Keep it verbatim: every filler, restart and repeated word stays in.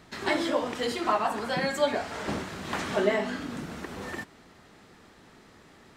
哎呦，腾讯爸爸怎么在这儿坐着？好累啊。